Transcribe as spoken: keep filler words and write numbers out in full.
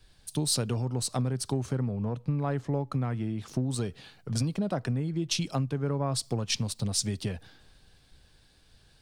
To se dohodlo s americkou firmou NortonLifeLock na jejich fúzi. Vznikne tak největší antivirová společnost na světě.